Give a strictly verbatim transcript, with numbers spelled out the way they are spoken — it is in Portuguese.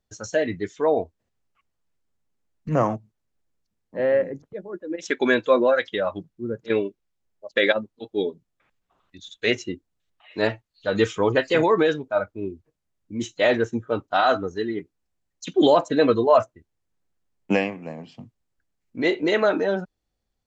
essa série, The From? Não. É, é de terror também. Você comentou agora que a Ruptura tem um, uma pegada um pouco de suspense, né? Já The From já é Sim. terror mesmo, cara, com mistérios, assim, fantasmas. Ele. Tipo Lost, você lembra do Lost? Lembro, lembro, sim. Me- Mesma, mesma